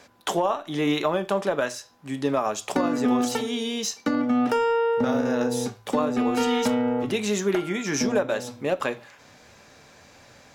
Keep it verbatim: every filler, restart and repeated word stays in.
trois, il est en même temps que la basse du démarrage. trois, zéro, six, basse, trois, zéro, six. Et dès que j'ai joué l'aigu, je joue la basse, mais après.